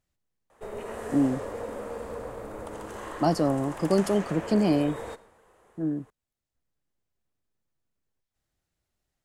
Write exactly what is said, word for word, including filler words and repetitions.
음. 맞아. 그건 좀 그렇긴 해. 음.